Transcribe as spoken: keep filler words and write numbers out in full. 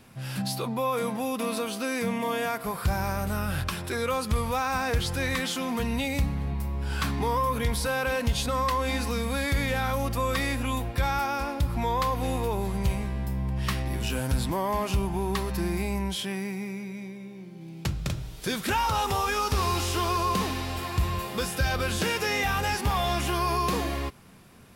З тобою буду завжди, моя кохана. Ти розбиваєш тишу в мені, мов грім серед нічної зливи. Я у твоїх руках, мов у вогні, і вже не зможу бути інший. Ти вкрала мою душу, без тебе жити я не зможу.